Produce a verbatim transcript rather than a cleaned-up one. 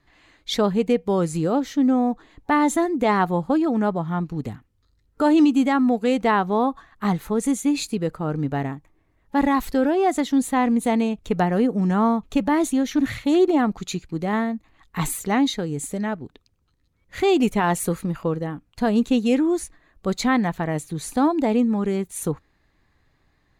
شاهد بازیاشون و بعضن دعواهای اونا با هم بودم. گاهی می دیدم موقع دعوا الفاظ زشتی به کار می برن و رفتارهایی ازشون سر می زنه که برای اونا که بعضیاشون خیلی هم کوچیک بودن اصلاً شایسته نبود. خیلی تأسف می خوردم تا اینکه یه روز با چند نفر از دوستام در این مورد صحبت